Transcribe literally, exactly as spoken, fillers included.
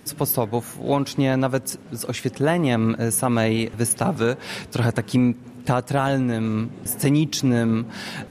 sposobów, łącznie nawet z oświetleniem samej wystawy, trochę takim teatralnym, scenicznym.